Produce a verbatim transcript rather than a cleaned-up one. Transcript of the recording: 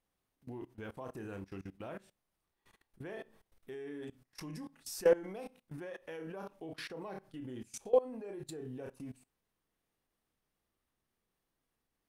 bu vefat eden çocuklar. Ve e, çocuk sevmek ve evlat okşamak gibi son derece latif,